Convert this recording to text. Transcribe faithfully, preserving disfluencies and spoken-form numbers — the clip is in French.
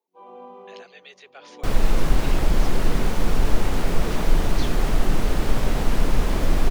Elle a même été parfois...